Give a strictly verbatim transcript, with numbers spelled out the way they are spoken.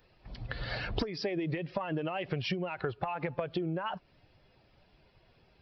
Police say they did find the knife in Schumacher's pocket, but do not